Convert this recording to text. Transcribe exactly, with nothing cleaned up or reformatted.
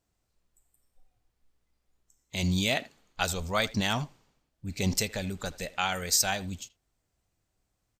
And yet, as of right now, we can take a look at the R S I, which